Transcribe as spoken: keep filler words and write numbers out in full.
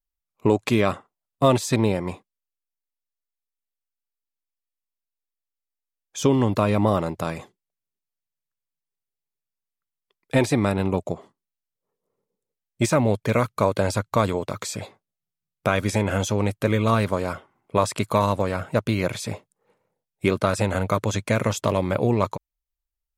Lukija Anssi Niemi. Sunnuntai ja maanantai. Ensimmäinen luku. Isä muutti rakkautensa Kajuutaksi. Päivisin hän suunnitteli laivoja, laski kaavoja ja piirsi. Iltaisin hän kapusi kerrostalomme ullako